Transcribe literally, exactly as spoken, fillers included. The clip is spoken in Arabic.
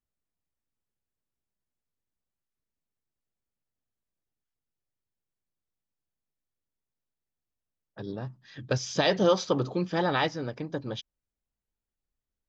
الله. بس ساعتها يا اسطى بتكون فعلا عايز انك انت تمشي.